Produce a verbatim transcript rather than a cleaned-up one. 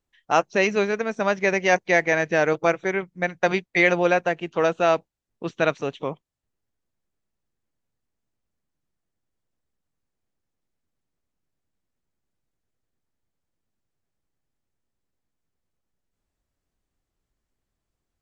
आप सही सोच रहे थे, मैं समझ गया था कि आप क्या कहना चाह रहे हो, पर फिर मैंने तभी पेड़ बोला ताकि थोड़ा सा आप उस तरफ सोचो।